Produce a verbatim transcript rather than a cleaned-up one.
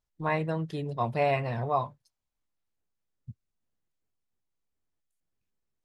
ไม่ต้องกินของแพงอ่ะเขาบอก